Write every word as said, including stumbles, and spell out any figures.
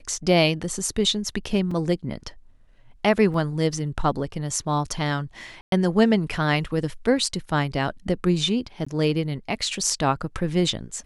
Next day, the suspicions became malignant. Everyone lives in public in a small town, and the womenkind were the first to find out that Brigitte had laid in an extra stock of provisions.